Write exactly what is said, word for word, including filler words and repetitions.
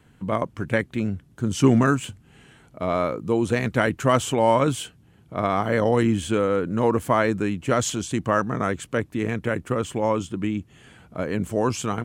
about protecting consumers. Uh, those antitrust laws, uh, I always uh, notify the Justice Department. I expect the antitrust laws to be uh, enforced, and I'm